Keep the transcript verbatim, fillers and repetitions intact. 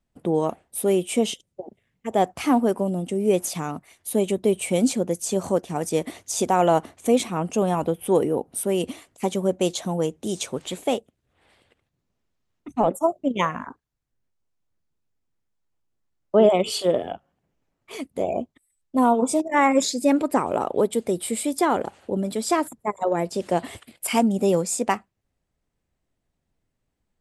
多，所以确实它的碳汇功能就越强，所以就对全球的气候调节起到了非常重要的作用，所以它就会被称为地球之肺。好聪明呀！我也是，对。那我现在时间不早了，我就得去睡觉了，我们就下次再来玩这个猜谜的游戏吧。